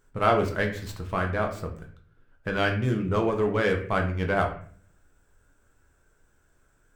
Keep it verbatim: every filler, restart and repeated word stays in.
but I was anxious to find out something, and I knew no other way of finding it out.